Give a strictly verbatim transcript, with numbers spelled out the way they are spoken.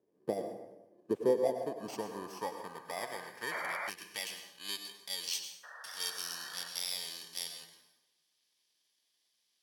but the fact I put this under the shot from the bag on the cake, and I think it doesn't look as heavy and